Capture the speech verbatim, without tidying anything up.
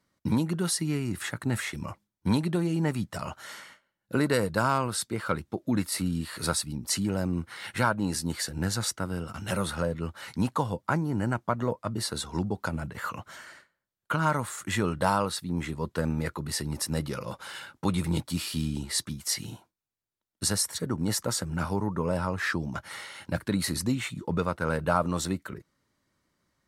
Nikdo si jej však nevšiml. Nikdo jej nevítal. Lidé dál spěchali po ulicích za svým cílem, žádný z nich se nezastavil a nerozhlédl, nikoho ani nenapadlo, aby se zhluboka nadechl. Klárov žil dál svým životem, jako by se nic nedělo, podivně tichý, spící. Ze středu města sem nahoru doléhal šum, na který si zdejší obyvatelé dávno zvykli.